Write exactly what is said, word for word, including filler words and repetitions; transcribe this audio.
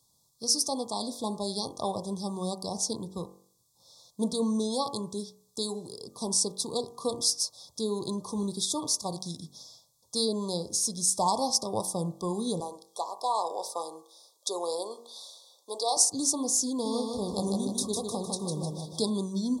Jeg synes, der er noget dejligt flamboyant over den her måde at gøre tingene på. Men det er jo mere end det. Det er jo konceptuel kunst. Det er jo en kommunikationsstrategi. Det er en uh, Ziggy Stardust over for en Bowie, eller en Gaga over for en Joanne. Men det er også ligesom at sige noget på en anonym Twitter-konto, eller gennem en meme.